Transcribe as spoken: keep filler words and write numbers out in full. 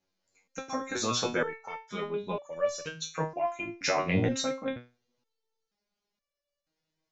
The park is also very popular with local residents for walking, jogging, and cycling.